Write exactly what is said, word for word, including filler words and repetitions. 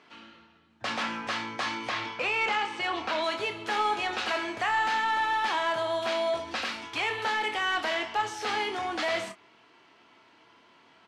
Érase un pollito bien plantado que marcaba el paso en un des...